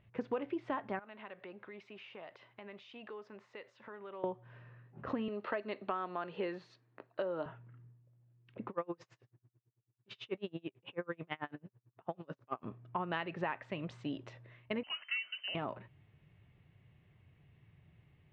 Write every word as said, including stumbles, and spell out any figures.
Because what if he sat down and had a big greasy shit, and then she goes and sits her little clean pregnant bum on his uh, gross, shitty, hairy man, homeless bum on that exact same seat, and it's out.